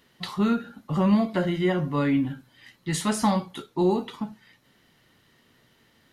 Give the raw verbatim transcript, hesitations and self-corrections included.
Entre eux remonte la rivière Boyne, les soixante autres